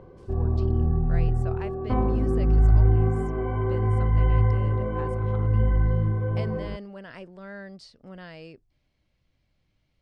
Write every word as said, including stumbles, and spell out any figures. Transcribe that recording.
fourteen, right? So I've been, music has always been something I did as a hobby. And then when I learned, when I